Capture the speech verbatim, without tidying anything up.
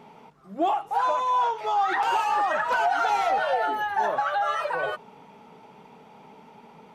What? Oh my God!